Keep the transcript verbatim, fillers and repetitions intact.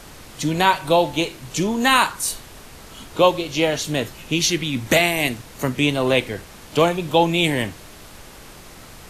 Do not go get, do not go get J R. Smith. He should be banned from being a Laker. Don't even go near him.